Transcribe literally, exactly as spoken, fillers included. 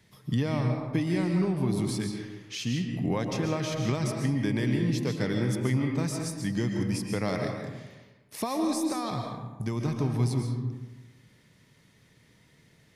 Ea, pe ea nu o văzuse și, cu același glas plin de neliniștea care le înspăimântase, strigă cu disperare: Fausta! Deodată o văzut.